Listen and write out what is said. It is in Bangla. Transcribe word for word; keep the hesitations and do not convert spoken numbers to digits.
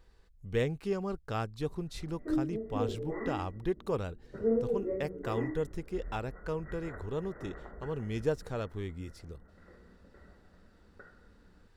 ব্যাঙ্কে আমার কাজ যখন ছিল খালি পাসবুকটা আপডেট করার, তখন এক কাউন্টার থেকে আরেক কাউন্টারে ঘোরানোতে আমার মেজাজ খারাপ হয়ে গিয়েছিল।